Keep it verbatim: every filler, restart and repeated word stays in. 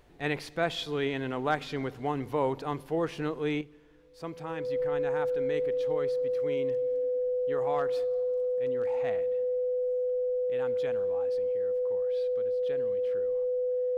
And especially in an election with one vote, unfortunately, sometimes you kind of have to make a choice between your heart and your head. And I'm generalizing here, of course, but it's generally true.